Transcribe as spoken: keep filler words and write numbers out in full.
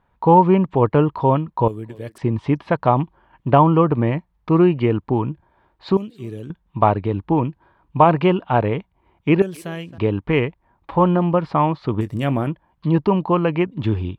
CoWIN portal ᱠᱷᱚᱱ covid vaccine ᱥᱤᱫ ᱥᱟᱠᱟᱢ ᱰᱟᱣᱩᱱᱞᱳᱰ ᱢᱮ ᱛᱩᱨᱩᱭ ᱜᱮᱞ ᱯᱩᱱ ,ᱥᱩᱱ ᱤᱨᱟᱹᱞ ,ᱵᱟᱨᱜᱮᱞ ᱯᱩᱱ ,ᱵᱟᱨᱜᱮᱞ ᱟᱨᱮ ,ᱤᱨᱟᱹᱞ ᱥᱟᱭ ᱜᱮᱞ ᱯᱮ ᱯᱷᱚᱱ ᱱᱚᱢᱵᱚᱨ ᱥᱟᱣ ᱥᱩᱵᱤᱫᱷ ᱧᱟᱢᱟᱱ ᱧᱩᱛᱩᱢ ᱠᱚ ᱞᱟᱹᱜᱤᱫ ᱡᱩᱦᱤ ᱾